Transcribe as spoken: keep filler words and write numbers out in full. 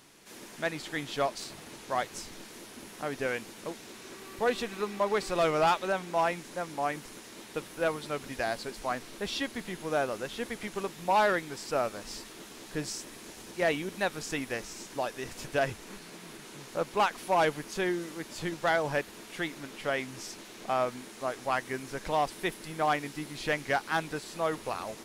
Many screenshots. Right. How are we doing? Oh, probably should have done my whistle over that, but never mind. Never mind. The, there was nobody there, so it's fine. There should be people there, though. There should be people admiring the service. Because, yeah, you would never see this like this today. A Black five with two with two railhead treatment trains, um, like wagons, a class fifty-nine in Divishenka, and a snowplow.